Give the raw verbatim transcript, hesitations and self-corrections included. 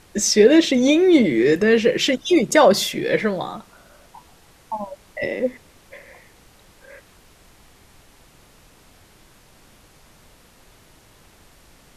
学的是英语，但是是英语教学是吗？哎，